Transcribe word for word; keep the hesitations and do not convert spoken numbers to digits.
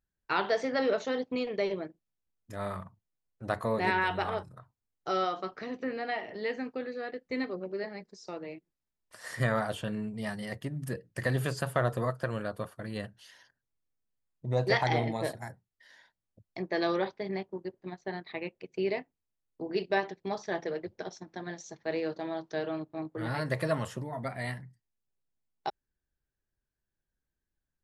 عرض تأسيس ده بيبقى في شهر اتنين دايما. اه، ده قوي جدا ده العرض بقى. ده. اه فكرت ان انا لازم كل شهر اتنين ابقى موجودة هناك في السعودية. عشان يعني اكيد تكاليف السفر هتبقى اكتر من اللي هتوفريها دلوقتي لا، حاجة من مصر ف- عادي. انت لو رحت هناك وجبت مثلا حاجات كتيرة وجيت بعت في مصر هتبقى جبت اصلا تمن السفرية وتمن الطيران وتمن كل اه، حاجة. ده كده مشروع بقى يعني.